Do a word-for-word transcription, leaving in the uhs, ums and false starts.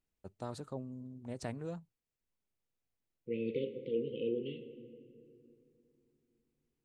Tao sẽ không né tránh nữa. Rồi tôi tôi với cậu luôn á.